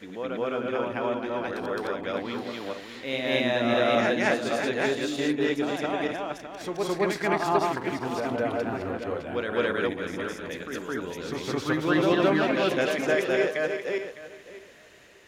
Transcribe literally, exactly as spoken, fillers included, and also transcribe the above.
What, what I'm doing, how I'm doing it, where we're going, and uh, yeah, it's just a good shindig of the time. So what's, so what's going to cost for people to come down and enjoy that? Whatever, whatever it is, it's a free will. So free will, that's exactly it.